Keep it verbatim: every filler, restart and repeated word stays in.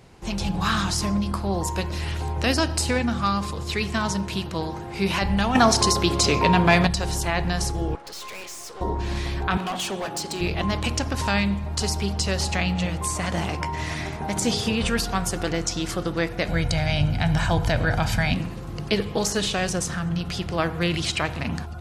Thinking, wow, so many calls, but those are two and a half or three thousand people who had no one else to speak to in a moment of sadness or distress or I'm not sure what to do, and they picked up a phone to speak to a stranger at S A D C. It's a huge responsibility for the work that we're doing and the help that we're offering. It also shows us how many people are really struggling.